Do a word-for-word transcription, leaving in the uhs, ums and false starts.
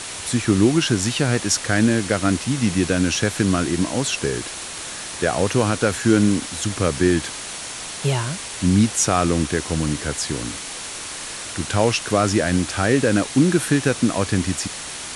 Psychologische Sicherheit ist keine Garantie, die dir deine Chefin mal eben ausstellt. Der Autor hat dafür ein super Bild. Ja. Die Mietzahlung der Kommunikation. Du tauschst quasi einen Teil deiner ungefilterten Authentizität